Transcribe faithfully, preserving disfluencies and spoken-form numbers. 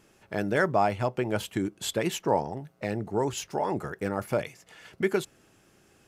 and thereby helping us to stay strong and grow stronger in our faith. Because